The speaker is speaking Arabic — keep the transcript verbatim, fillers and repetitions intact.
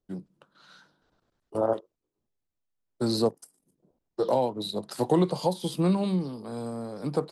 ف- بالظبط. اه بالظبط، فكل تخصص منهم آه، انت